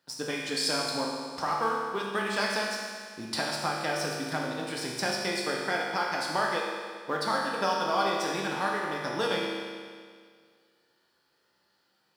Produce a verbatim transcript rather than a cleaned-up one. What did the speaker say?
This debate just sounds more proper with British accents. The Tennis Podcast has become an interesting test case for a crowded podcast market where it's hard to develop an audience and even harder to make a living